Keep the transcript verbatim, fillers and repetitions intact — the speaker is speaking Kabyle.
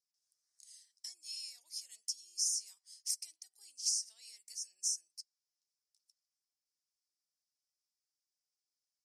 Aniɣ ukrent-iyi yessi, fkant akk ayen kesbeɣ i yergazen-nsent.